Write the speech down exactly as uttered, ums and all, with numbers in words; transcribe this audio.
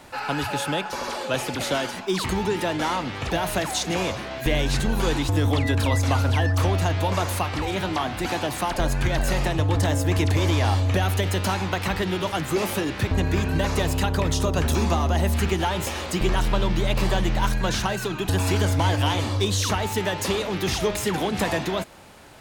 Hat nicht geschmeckt? Weißt du Bescheid? Ich google deinen Namen, Berf heißt Schnee. Wär ich du, würde ich ne Runde draus machen. Halb Code, halb Bombard-Fucken, Ehrenmann. Dicker, dein Vater ist P R Z, deine Mutter ist Wikipedia. Berf denkt seit Tagen bei Kacke nur noch an Würfel. Pickt nen Beat, merkt er ist Kacke und stolpert drüber. Aber heftige Lines, die gehen achtmal um die Ecke. Da liegt achtmal Scheiße und du triffst jedes Mal rein. Ich scheiße in dein Tee und du schluckst ihn runter, denn du hast...